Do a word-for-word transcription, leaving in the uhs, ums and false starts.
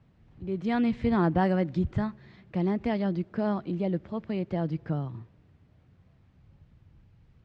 Il est dit en effet dans la Bhagavad Gita qu'à l'intérieur du corps, il y a le propriétaire du corps.